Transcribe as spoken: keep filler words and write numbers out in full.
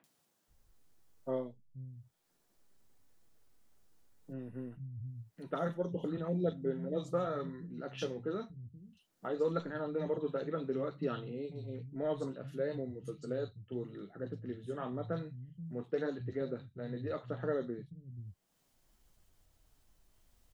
اه. مم. مهم. مهم. انت عارف برضو، خليني اقول لك بالمناسبه الاكشن وكده، مهم. عايز اقول لك ان احنا عندنا برضو تقريبا دلوقتي يعني ايه معظم الافلام والمسلسلات والحاجات التلفزيون عامه متجهه الاتجاه ده، لان دي اكتر حاجه بقت